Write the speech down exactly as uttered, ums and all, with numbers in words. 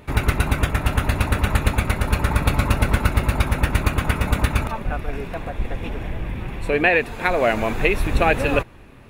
So we made it to Palawan in one piece. We tried to look